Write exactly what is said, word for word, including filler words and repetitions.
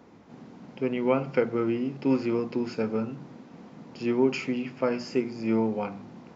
twenty one February two Zero two seven Zero three five six Zero one